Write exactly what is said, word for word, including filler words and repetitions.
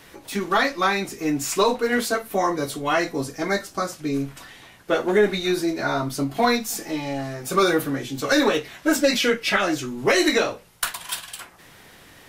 To write lines in slope-intercept form, that's y equals mx plus b. But we're going to be using um, some points and some other information. So anyway, let's make sure Charlie's ready to go.